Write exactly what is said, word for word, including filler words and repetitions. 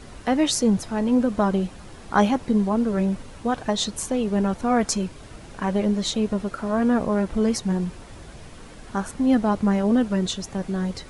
Ever since finding the body, I had been wondering what I should say when authority, either in the shape of a coroner or a policeman, asked me about my own adventures that night.